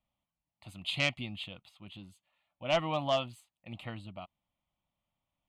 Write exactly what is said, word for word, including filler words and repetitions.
to some championships, which is what everyone loves and cares about.